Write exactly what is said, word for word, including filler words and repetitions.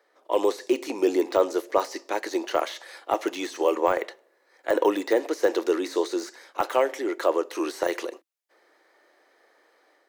Almost eighty million tons of plastic packaging trash are produced worldwide, and only ten percent of the resources are currently recovered through recycling.